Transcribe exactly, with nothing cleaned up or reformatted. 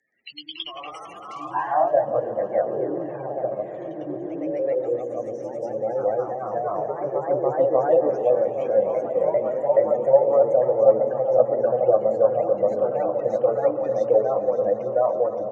I do not want to